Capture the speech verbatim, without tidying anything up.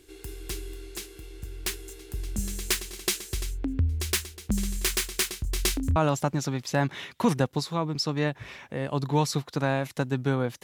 Ale ostatnio sobie pisałem, kurde, posłuchałbym sobie odgłosów, które wtedy były w